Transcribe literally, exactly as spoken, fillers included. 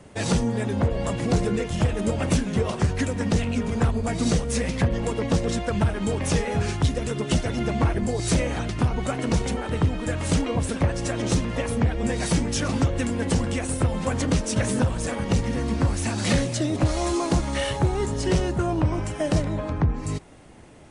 눈에는 너만 보여 내 귀에는 너만 들려. 그런데 내 입은 아무 말도 못해. 그리워도 보고 싶단 말을 못해. 기다려도 기다린단 말을 못해. 바보 같은 멍청한 내 욕을 해도 소용없어. 같이 자존심을 대수하고 내가 숨을 쉬어. 너 때문에 돌겠어. 완전 미치겠어. 사랑해 그래도 널 사랑해. 잊지도 못해 잊지도 못해.